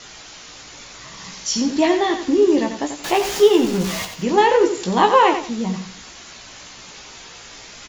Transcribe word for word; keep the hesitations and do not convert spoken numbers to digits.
Чемпионат мира по скакению. Беларусь, Словакия.